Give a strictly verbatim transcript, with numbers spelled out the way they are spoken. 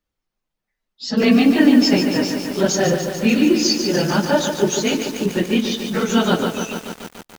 S'alimenta d'insectes, lacertilis, granotes, ocells i petits rosegadors.